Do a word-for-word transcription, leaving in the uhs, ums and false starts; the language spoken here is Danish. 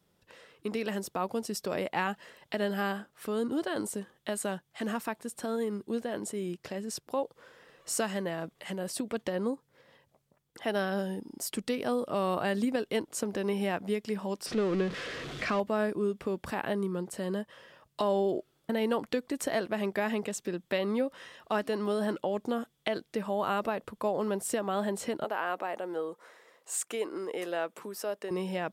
En del af hans baggrundshistorie er, at han har fået en uddannelse. Altså, han har faktisk taget en uddannelse i klassisk sprog, så han er, han er super dannet. Han har studeret og er alligevel endt som denne her virkelig hårdtslående cowboy ude på prærien i Montana. Og han er enormt dygtig til alt, hvad han gør. Han kan spille banjo, og af den måde, han ordner alt det hårde arbejde på gården. Man ser meget af hans hænder, der arbejder med skind eller pusser denne her